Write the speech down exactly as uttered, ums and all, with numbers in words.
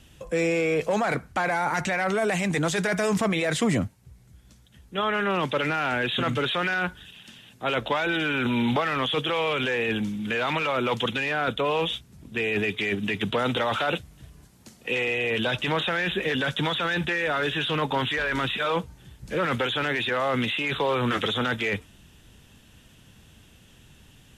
Eh, Omar, para aclararle a la gente, ¿no se trata de un familiar suyo? No, no, no, no, para nada. Es una persona a la cual, bueno, nosotros le, le damos la, la oportunidad a todos de, de, que, de que puedan trabajar. Eh, lastimosamente, eh, lastimosamente, a veces uno confía demasiado. Era una persona que llevaba a mis hijos, una persona que